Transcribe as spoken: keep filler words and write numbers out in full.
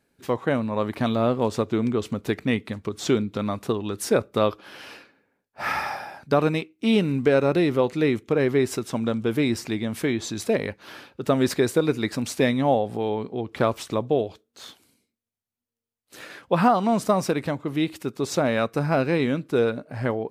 situationer där vi kan lära oss att umgås med tekniken på ett sunt och naturligt sätt, där, där den är inbäddad i vårt liv på det viset som den bevisligen fysiskt är. Utan vi ska istället liksom stänga av och, och kapsla bort. Och här någonstans är det kanske viktigt att säga att det här är ju inte H